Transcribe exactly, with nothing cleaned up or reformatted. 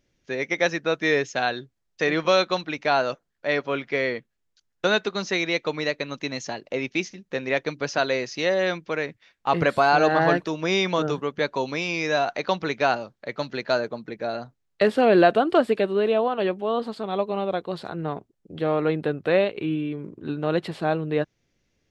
Sí, es que casi todo tiene sal. Sería un poco complicado, eh, porque ¿dónde tú conseguirías comida que no tiene sal? Es difícil, tendría que empezarle siempre, a preparar a lo mejor tú mismo, tu Exacto. propia comida. Es complicado, es complicado, es complicado. Eso es verdad, tanto así que tú dirías, bueno, yo puedo sazonarlo con otra cosa. No, yo lo intenté y no le eché sal un día.